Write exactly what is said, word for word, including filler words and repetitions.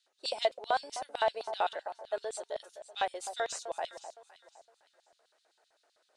He had one surviving daughter, Elizabeth, by his first wife.